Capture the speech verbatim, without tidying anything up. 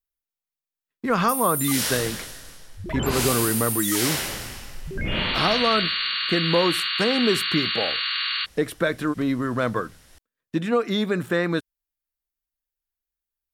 You know, how long do you think people are going to remember you? How long can most famous people expect to be remembered? Did you know even famous